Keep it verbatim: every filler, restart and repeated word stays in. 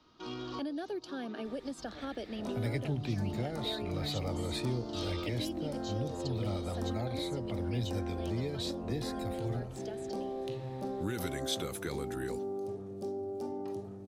And another time I witnessed a hobbit named Frodo. En aquest últim cas, la celebració d'aquesta no podrà demorar-se per més de deu dies des que fora. Riveting stuff, Galadriel.